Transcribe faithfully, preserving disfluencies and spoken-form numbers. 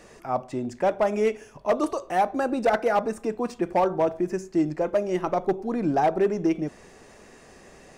आप चेंज कर पाएंगे। और दोस्तों ऐप में भी जाके आप इसके कुछ डिफॉल्ट वॉच फेसेस चेंज कर पाएंगे। यहाँ पे आपको पूरी लाइब्रेरी देखने